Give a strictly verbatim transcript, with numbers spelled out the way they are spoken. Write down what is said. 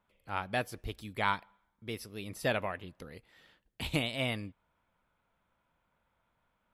Uh, that's a pick you got basically instead of R G three. And